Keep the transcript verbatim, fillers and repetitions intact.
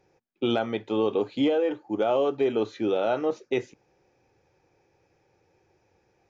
La metodología del jurado de los ciudadanos es